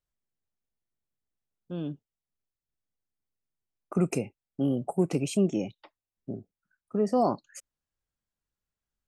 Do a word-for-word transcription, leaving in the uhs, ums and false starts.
음, 그렇게. 음, 그거 되게 신기해. 음. 그래서